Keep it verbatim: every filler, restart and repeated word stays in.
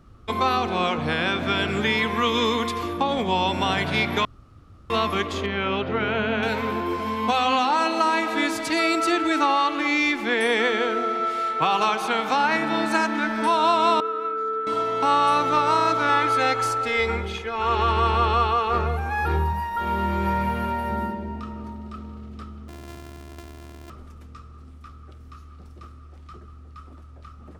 About our heavenly route, O Almighty God, beloved children, while our life is tainted with all evil, while our survival's at the cost of others' extinction.